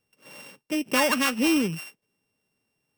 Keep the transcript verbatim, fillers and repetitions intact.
They don't have who?